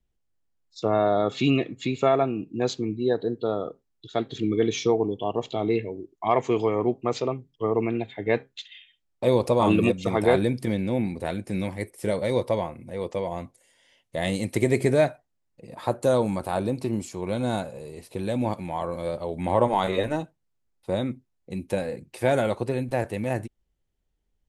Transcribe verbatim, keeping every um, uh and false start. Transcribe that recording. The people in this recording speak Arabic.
ففي في فعلا ناس من ديت انت دخلت في المجال الشغل وتعرفت عليها وعرفوا يغيروك، مثلا يغيروا منك حاجات، ايوه طبعا يا علموك في ابني، حاجات. اتعلمت منهم اتعلمت منهم حاجات كتير قوي. ايوه طبعا، ايوه طبعا. يعني انت كده كده حتى لو ما اتعلمتش من الشغلانه اسكيلا مه- مع- او مهاره معينه، فاهم؟ انت كفايه العلاقات اللي انت هتعملها دي